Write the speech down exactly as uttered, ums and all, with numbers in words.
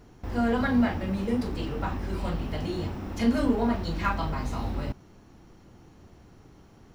เธอแล้วมันเหมือนมันมีเรื่องจุกจิกหรือเปล่าคือคนอิตาลีอ่ะฉันเพิ่งรู้ว่ามันกินข้าวตอนบ่ายสองเว้ย